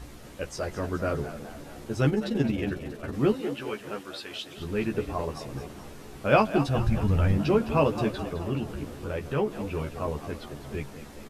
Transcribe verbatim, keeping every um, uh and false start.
at psych arbor dot org. As I mentioned in the interview, I really enjoy conversations related to policy making. I often tell people that I enjoy politics with the little people, but I don't enjoy politics with big people.